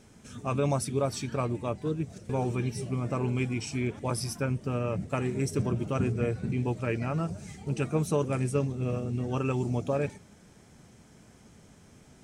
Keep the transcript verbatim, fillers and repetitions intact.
Avem asigurat și traducători, va venit suplimentar un medic și o asistentă care este vorbitoare de limba ucraineană. Încercăm să organizăm în orele următoare